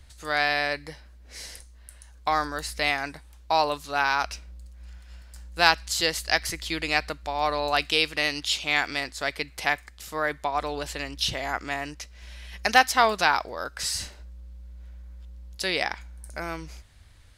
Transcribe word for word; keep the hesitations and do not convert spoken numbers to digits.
spread, armor stand, all of that. That's just executing at the bottle. I gave it an enchantment so I could tech for a bottle with an enchantment. And that's how that works. So yeah. Um,